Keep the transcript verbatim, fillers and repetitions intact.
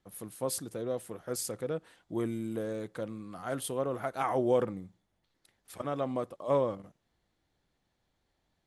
في الفصل تقريبا في الحصه كده، واللي كان عيل صغير ولا حاجه عورني. فانا لما ت- اه